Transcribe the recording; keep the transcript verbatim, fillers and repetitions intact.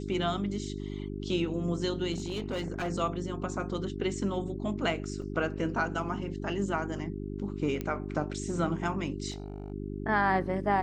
pirâmides, que o Museu do Egito, as, as obras iam passar todas para esse novo complexo, para tentar dar uma revitalizada, né? Porque tá, tá precisando realmente. Ah, é verdade.